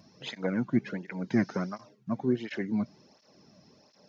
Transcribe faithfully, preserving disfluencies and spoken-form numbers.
inshingano yo kwicungira umutekano no kuba ijisho ry'umutekano